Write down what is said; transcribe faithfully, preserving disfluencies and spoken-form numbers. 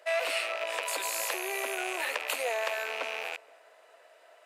to see you again.